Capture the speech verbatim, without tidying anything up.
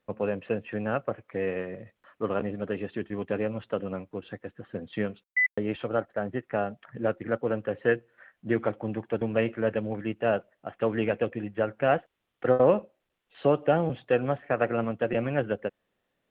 no podem sancionar perquè l'organisme de gestió tributària no està donant curs a aquestes sancions. La llei sobre el trànsit, que l'article quaranta-set diu que el conductor d'un vehicle de mobilitat està obligat a utilitzar el casc, però sota uns termes que reglamentàriament es determinen.